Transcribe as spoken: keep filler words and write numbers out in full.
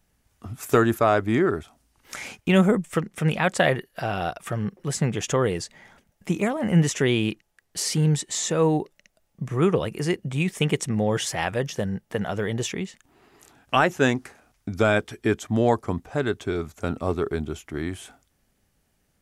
thirty-five years. You know, Herb, from, from the outside, uh, from listening to your stories, the airline industry seems so brutal. Like, is it? Do you think it's more savage than, than other industries? I think that it's more competitive than other industries.